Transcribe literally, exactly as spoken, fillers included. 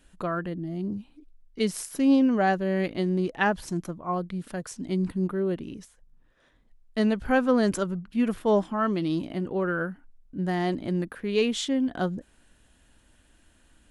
gardening is seen rather in the absence of all defects and incongruities, and the prevalence of a beautiful harmony and order than in the creation of